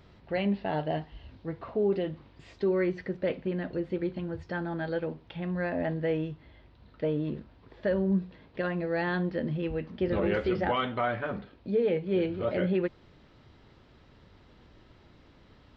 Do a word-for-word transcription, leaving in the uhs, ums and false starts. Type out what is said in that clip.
grandfather recorded stories, because back then it was everything was done on a little camera and the the film going around, and he would get it all set up. So you had to wind by hand? Yeah, yeah, okay. And he would